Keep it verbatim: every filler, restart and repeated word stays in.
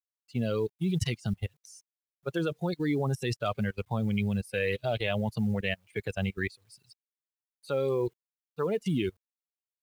you know, you can take some hits. But there's a point where you want to say stop, and there's a point when you want to say, okay, I want some more damage because I need resources. So, throwing it to you,